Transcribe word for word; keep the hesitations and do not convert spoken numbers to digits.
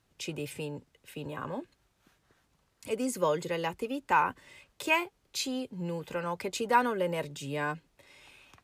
ci definiamo, e di svolgere le attività che ci nutrono, che ci danno l'energia.